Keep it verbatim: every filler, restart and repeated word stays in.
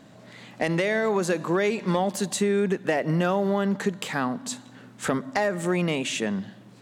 And there was a great multitude that no one could count, from every nation